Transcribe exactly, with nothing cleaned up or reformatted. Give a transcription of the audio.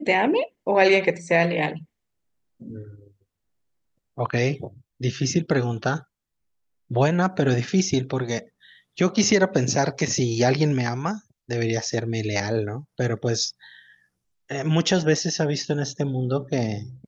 te ame o alguien que te sea leal? Mm, Ok, difícil pregunta. Buena, pero difícil porque yo quisiera pensar que si alguien me ama, debería serme leal, ¿no? Pero pues eh, muchas veces se ha visto en este mundo que